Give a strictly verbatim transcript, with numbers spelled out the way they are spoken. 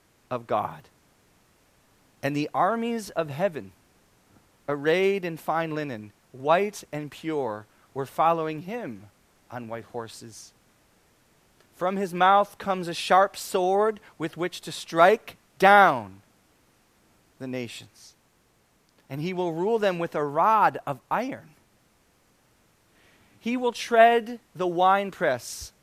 of God. And the armies of heaven, arrayed in fine linen, white and pure, were following him on white horses. From his mouth comes a sharp sword with which to strike down the nations. And he will rule them with a rod of iron. He will tread the winepress